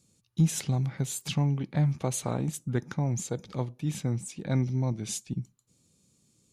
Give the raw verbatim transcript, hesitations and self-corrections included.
Islam has strongly emphasized the concept of decency and modesty.